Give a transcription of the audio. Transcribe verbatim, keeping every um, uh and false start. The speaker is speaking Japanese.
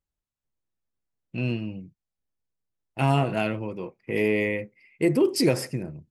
うん。ああ、なるほど。へえ。え、どっちが好きなの？